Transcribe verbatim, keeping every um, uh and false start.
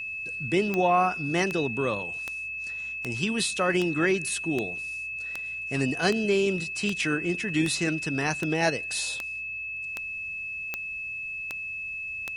Benoit Mandelbrot, and he was starting grade school, and an unnamed teacher introduced him to mathematics.